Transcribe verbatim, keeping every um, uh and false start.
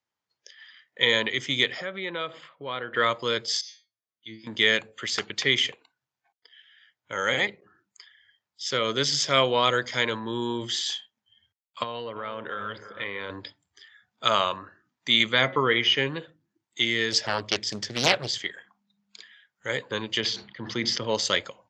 And if you get heavy enough water droplets, you can get precipitation. All right. So this is how water kind of moves all around Earth, and um, the evaporation is how it gets into the atmosphere, right? Then it just completes the whole cycle.